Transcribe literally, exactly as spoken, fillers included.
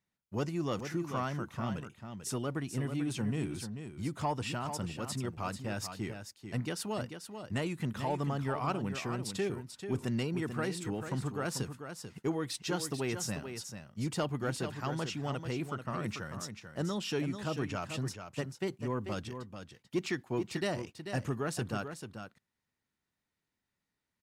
Whether you love Whether true you crime, love or, crime comedy, or comedy, celebrity, celebrity interviews, interviews or news, or news, you call the you shots call the on what's in your podcast queue. queue. And guess what? And guess what? Now you can call now you them can on your auto on insurance, your auto insurance too, with the Name Your Price tool from Progressive. from Progressive. It works just, it works the, way just the way it sounds. You tell Progressive, you tell Progressive how much you want to pay for car insurance, and they'll show you coverage options that fit your budget. Get your quote today at progressive dot com.